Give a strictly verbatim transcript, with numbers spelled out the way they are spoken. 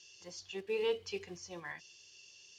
distributed to consumers.